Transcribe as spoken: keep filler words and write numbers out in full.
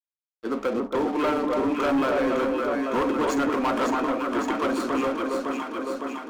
ఏదో పెద్ద టౌకులాగా నోటికి వచ్చినట్టు మాట్లాడుతున్నటువంటి పరిస్థితుల్లో